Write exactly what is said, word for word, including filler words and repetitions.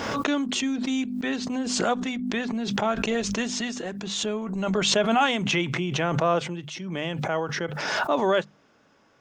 Welcome to the Business of the Business podcast. This is episode number seven. I am J P, John Paz, from the two-man power trip of Arrest